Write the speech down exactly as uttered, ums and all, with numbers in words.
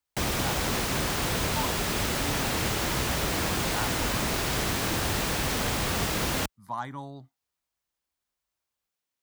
Vital